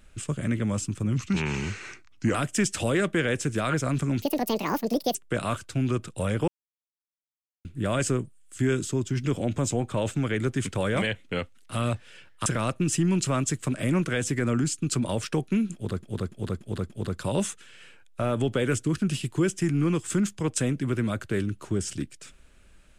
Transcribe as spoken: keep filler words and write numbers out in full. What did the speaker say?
Einfach einigermaßen vernünftig. Mhm. Die Aktie ist heuer bereits seit Jahresanfang um vierzehn Prozent drauf und liegt jetzt bei achthundert Euro. Ja, also für so zwischendurch en passant kaufen relativ teuer. Nee, ja. Äh, es raten siebenundzwanzig von einunddreißig Analysten zum Aufstocken oder, oder, oder, oder, oder Kauf, äh, wobei das durchschnittliche Kursziel nur noch fünf Prozent über dem aktuellen Kurs liegt.